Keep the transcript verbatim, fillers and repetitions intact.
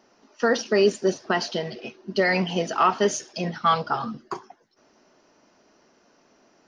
first raised this question during his office in Hong Kong.